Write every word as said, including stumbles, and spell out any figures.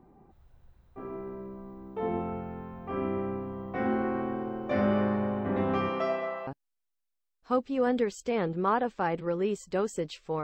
Hope you understand modified release dosage form.